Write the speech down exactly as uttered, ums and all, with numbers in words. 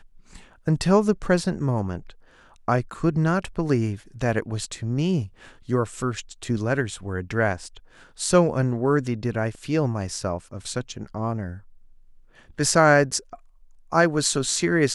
Until the present moment, I could not believe that it was to me your first two letters were addressed, so unworthy did I feel myself of such an honor. Besides, I was so serious